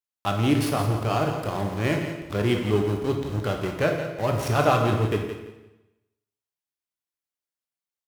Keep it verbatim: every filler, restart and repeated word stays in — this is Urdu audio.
امیر شاہوکار گاؤں میں غریب لوگوں کو دھوکہ دے کر اور زیادہ امیر ہوتے تھے۔